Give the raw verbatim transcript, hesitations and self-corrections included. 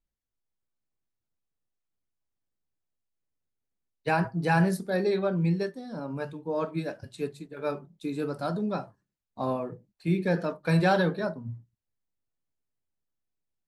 जान जाने से पहले एक बार मिल लेते हैं, मैं तुमको और भी अच्छी अच्छी जगह चीजें बता दूंगा। और ठीक है, तब कहीं जा रहे हो क्या तुम?